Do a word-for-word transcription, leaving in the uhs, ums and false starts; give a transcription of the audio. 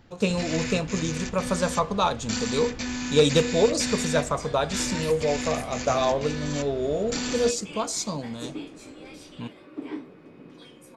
eu tenho o tempo livre para fazer a faculdade, entendeu? E aí depois que eu fizer a faculdade, sim, eu volto a, a dar aula em uma outra situação, né?